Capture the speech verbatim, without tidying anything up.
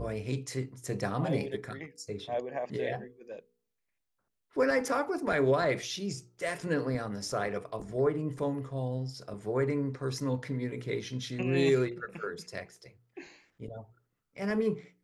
Oh, I hate to to I dominate would the agree. I conversation. would have to Yeah. agree with that. When I talk with my wife, she's definitely on the side of avoiding phone calls, avoiding personal communication. She really prefers texting, you know? And I mean,